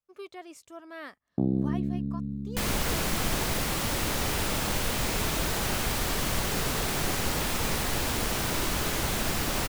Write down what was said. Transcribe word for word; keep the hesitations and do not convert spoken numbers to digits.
computer स्टोरमा wifi कति